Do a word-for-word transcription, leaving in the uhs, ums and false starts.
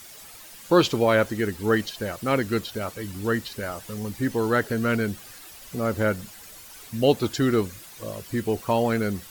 First of all, I have to get a great staff, not a good staff, a great staff. And when people are recommending, you know, I've had multitude of uh, people calling and